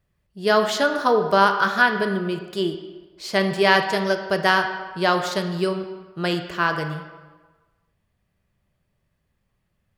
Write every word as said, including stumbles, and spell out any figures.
ꯌꯥꯎꯁꯪ ꯍꯧꯕ ꯑꯍꯥꯟꯕ ꯅꯨꯃꯤꯠꯀꯤ ꯁꯟꯙ꯭ꯌꯥ ꯆꯪꯂꯛꯄꯗ ꯌꯥꯎꯁꯪ ꯌꯨꯝ ꯃꯩ ꯊꯥꯒꯅꯤ꯫